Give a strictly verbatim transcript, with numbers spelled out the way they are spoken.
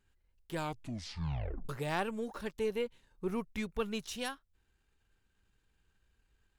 क्या तुस बगैर मूंह् खट्टे दे रुट्टी उप्पर निच्छेआ ?